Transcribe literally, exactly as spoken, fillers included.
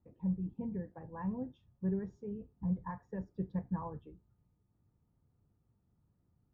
that can be hindered by language, literacy, and access to technology.